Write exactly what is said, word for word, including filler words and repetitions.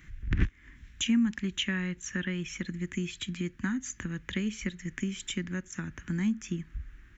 Чем отличается Racer две тысячи девятнадцатого от Racer две тысячи двадцатого? Найти.